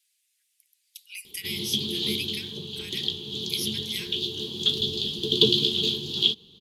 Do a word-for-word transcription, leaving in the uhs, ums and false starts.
L'interès d'Amèrica ara és vetllar